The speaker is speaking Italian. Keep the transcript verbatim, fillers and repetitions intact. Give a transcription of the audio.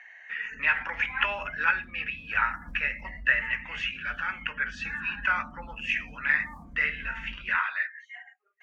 Ne approfittò l'Almería, che ottenne così la tanto perseguita promozione del filiale.